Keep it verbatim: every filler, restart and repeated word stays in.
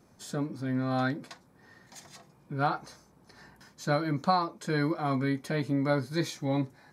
something like that. So in part two I'll be taking both this one